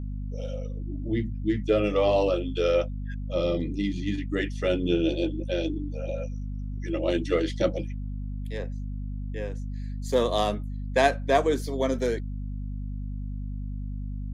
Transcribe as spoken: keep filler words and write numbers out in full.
uh, we've we've done it all, and uh, um, he's he's a great friend, and and, and uh, you know, I enjoy his company. Yes, yes. So um, that that was one of the